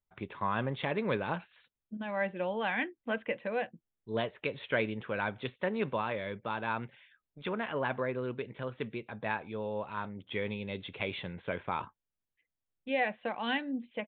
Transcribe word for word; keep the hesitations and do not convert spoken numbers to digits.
your time and chatting with us. No worries at all, Lauren. Let's get to it. Let's get straight into it. I've just done your bio, but um, do you want to elaborate a little bit and tell us a bit about your um, journey in education so far? Yeah, so I'm sec